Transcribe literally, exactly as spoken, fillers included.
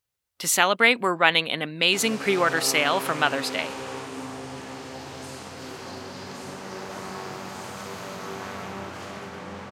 To celebrate, we're running an amazing pre-order sale for Mother's Day.